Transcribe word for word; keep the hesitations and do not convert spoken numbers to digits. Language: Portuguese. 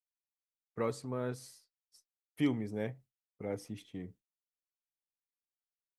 próximas filmes, né? Pra assistir.